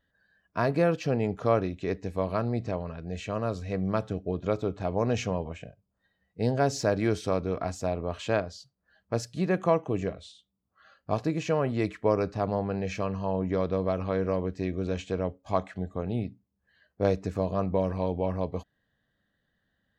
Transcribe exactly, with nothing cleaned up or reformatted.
اگر چنین کاری که اتفاقاً میتواند نشان از همت و قدرت و توان شما باشد اینقدر سریع و ساده و اثر بخش است، پس گیر کار کجاست؟ وقتی که شما یک بار تمام نشانها و یادآورهای رابطه گذشته را پاک میکنید و اتفاقاً بارها و بارها به